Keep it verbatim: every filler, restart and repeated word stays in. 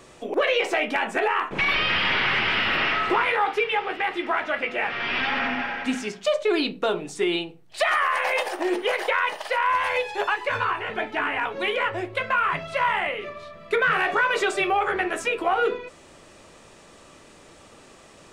What do you say, Godzilla? Why are all teaming up with Matthew Broderick again? This is just a wee bum saying, change! You can't change! Oh, come on, help a guy out, will ya? Come on, change! Come on, I promise you'll see more of him in the sequel.